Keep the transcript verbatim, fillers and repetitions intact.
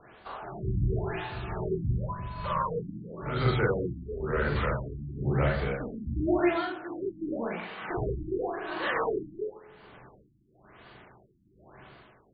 Right there.